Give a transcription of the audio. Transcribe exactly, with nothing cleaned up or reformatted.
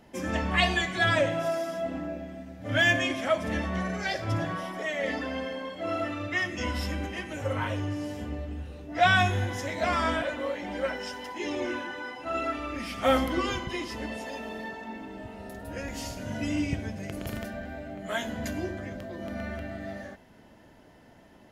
Sind alle gleich. Wenn ich auf dem Bretter stehe, bin ich im Himmelreich. Ganz egal, wo ich grad stehe, ich hab nur dich empfunden. Ich liebe dich, mein Publikum.